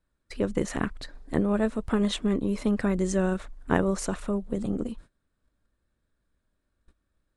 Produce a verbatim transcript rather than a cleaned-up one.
of this act, and whatever punishment you think I deserve, I will suffer willingly.